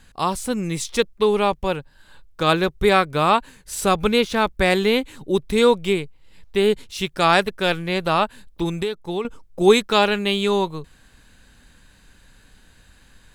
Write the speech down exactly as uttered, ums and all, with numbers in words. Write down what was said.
अस निश्चत तौरा पर कल्ल भ्यागा सभनें शा पैह्‌लें उत्थै होगे ते शिकायत करने दा तुं'दे कोल कोई कारण नेईं होग।